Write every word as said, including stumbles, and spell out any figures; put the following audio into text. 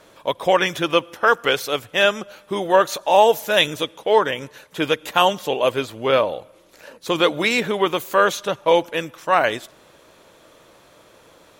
according to the purpose of him who works all things according to the counsel of his will, so that we who were the first to hope in Christ